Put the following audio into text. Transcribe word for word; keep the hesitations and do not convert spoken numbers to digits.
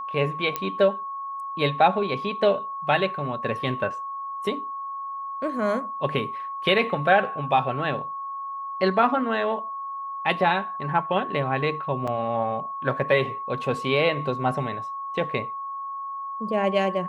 que es viejito, y el pavo viejito vale como trescientos, ¿sí? Ajá. Ok, quiere comprar un bajo nuevo. El bajo nuevo allá en Japón le vale como lo que te dije, ochocientos más o menos. ¿Sí o qué? Ya, ya, ya.